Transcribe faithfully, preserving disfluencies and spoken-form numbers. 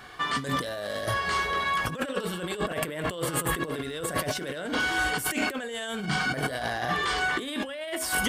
Compártelo con sus amigos para que vean todos esos tipos de videos. Acá Chiverón, Stick Camaleón, ¿verdad? Y pues